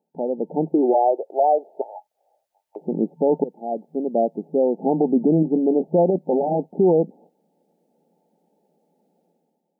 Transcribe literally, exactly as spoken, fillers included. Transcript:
part of a countrywide live show. Recently spoke with Hodgson about the show's humble beginnings in Minnesota, the live tour,